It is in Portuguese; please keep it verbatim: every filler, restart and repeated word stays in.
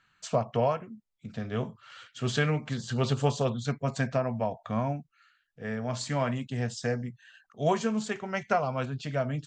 satisfatório, entendeu? Se você não, quis- se você for sozinho, você pode sentar no balcão. É uma senhorinha que recebe. Hoje eu não sei como é que tá lá, mas antigamente